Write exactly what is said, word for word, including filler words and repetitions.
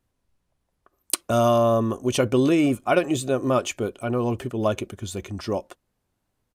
um, which I believe, I don't use it that much, but I know a lot of people like it because they can drop